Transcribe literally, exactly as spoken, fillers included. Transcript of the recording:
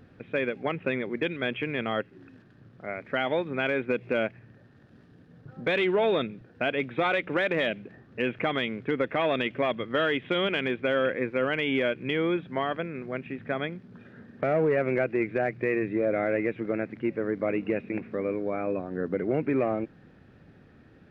to say that one thing that we didn't mention in our uh, travels, and that is that uh, Betty Rowland, that exotic redhead, is coming to the Colony Club very soon. And is there is there any uh, news, Marvin, when she's coming? Well, we haven't got the exact date as yet, Art. I guess we're going to have to keep everybody guessing for a little while longer, but it won't be long.